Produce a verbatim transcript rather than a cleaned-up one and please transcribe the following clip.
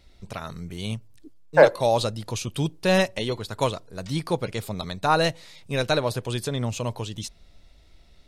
entrambi, una eh. cosa dico su tutte, e io questa cosa la dico perché è fondamentale, in realtà le vostre posizioni non sono così distinte.